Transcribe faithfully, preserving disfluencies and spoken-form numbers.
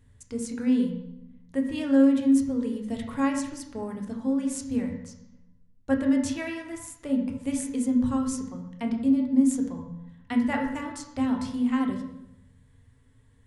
disagree. The theologians believe that Christ was born of the Holy Spirit, but the materialists think this is impossible and inadmissible, and that without doubt he had a